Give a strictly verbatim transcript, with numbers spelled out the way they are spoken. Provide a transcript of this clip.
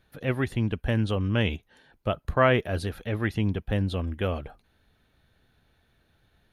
everything depends on me, but pray as if everything depends on God.